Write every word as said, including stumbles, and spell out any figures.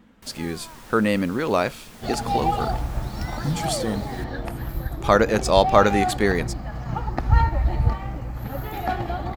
excuse, her name in real life is Clover. Interesting. Part of, it's all part of the experience.